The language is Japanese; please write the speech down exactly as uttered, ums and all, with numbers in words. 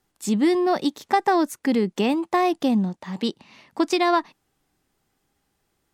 自分の生き方を作る原体験の旅、こちらは